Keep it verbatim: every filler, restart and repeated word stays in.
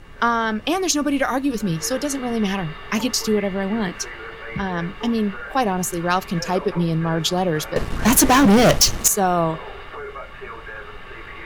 Um, and there's nobody to argue with me, so it doesn't really matter. I get to do whatever I want. Um, I mean, quite honestly, Ralph can type at me in large letters, but that's about it. So